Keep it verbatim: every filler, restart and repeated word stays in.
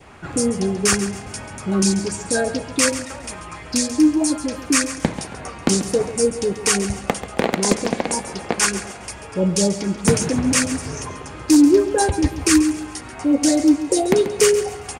Come to start again. Do you want to feel? Feel so paper thin, like a plastic pipe, one broken twist and moves. Do you want to feel already very deep?